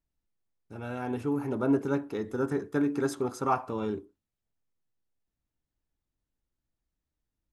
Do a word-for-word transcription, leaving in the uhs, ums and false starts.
انا يعني شوف، احنا بقالنا تلات تلاتة تالت كلاسيكو نخسره على التوالي.